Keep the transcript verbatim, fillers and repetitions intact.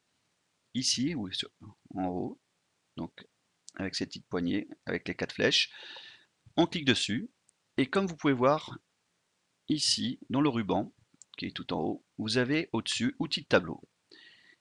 ici, ou sur, en haut, donc avec cette petite poignée, avec les quatre flèches. On clique dessus, et comme vous pouvez voir ici, dans le ruban, qui est tout en haut, vous avez au-dessus outils de tableau.